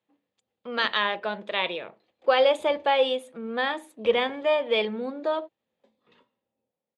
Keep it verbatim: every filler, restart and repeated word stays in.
Ma- al contrario. ¿Cuál es el país más grande del mundo?